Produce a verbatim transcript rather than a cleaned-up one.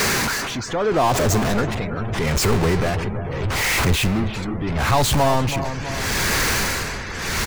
She started off as an entertainer, dancer, way back in the day, and she moved through being a house mom. She